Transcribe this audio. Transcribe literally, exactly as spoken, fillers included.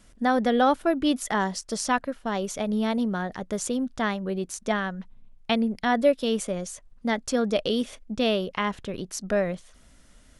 Now the law forbids us to sacrifice any animal at the same time with its dam, and in other cases, not till the eighth day after its birth.